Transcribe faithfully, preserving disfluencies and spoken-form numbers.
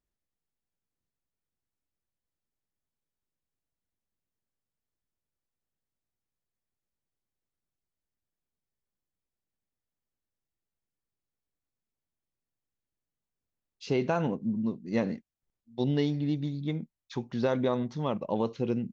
Şeyden bunu yani bununla ilgili bilgim çok güzel bir anlatım vardı. Avatar'ın